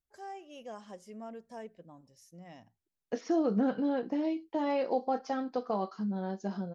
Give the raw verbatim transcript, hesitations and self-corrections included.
会議が始まるタイプなんですね。そう、な、な、大体おばちゃんとかは必ず話